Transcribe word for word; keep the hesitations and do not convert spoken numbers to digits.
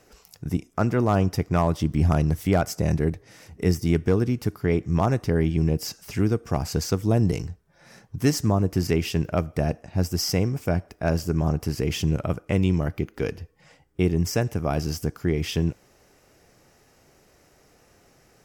The underlying technology behind the fiat standard is the ability to create monetary units through the process of lending. This monetization of debt has the same effect as the monetization of any market good. It incentivizes the creation